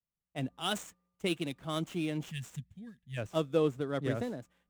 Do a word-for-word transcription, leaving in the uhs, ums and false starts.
and us taking a conscientious support yes. of those that represent yes. us.